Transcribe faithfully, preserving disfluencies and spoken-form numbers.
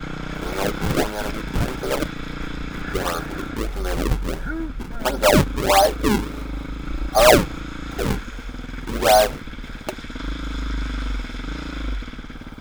Alright, you guys.